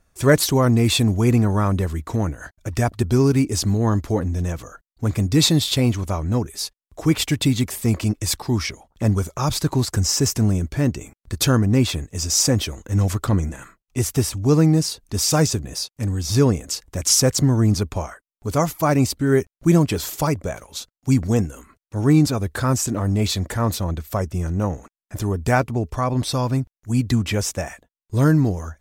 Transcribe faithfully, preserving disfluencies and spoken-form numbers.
Threats to our nation waiting around every corner. Adaptability is more important than ever. When conditions change without notice, quick strategic thinking is crucial. And with obstacles consistently impending, determination is essential in overcoming them. It's this willingness, decisiveness, and resilience that sets Marines apart. With our fighting spirit, we don't just fight battles, we win them. Marines are the constant our nation counts on to fight the unknown. And through adaptable problem solving, we do just that. Learn more